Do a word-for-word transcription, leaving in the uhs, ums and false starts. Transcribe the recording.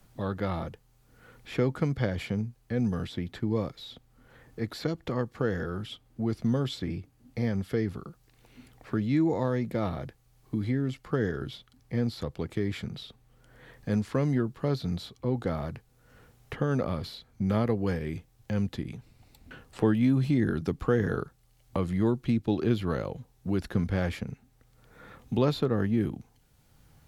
our God, show compassion and mercy to us. Accept our prayers with mercy and favor, for you are a God who hears prayers and supplications. And from your presence, O God, turn us not away empty. For you hear the prayer of your people Israel with compassion. Blessed are you,